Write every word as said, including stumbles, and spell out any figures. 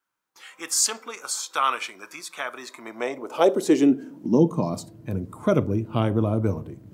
It's simply astonishing that these cavities can be made with high precision, low cost, and incredibly high reliability.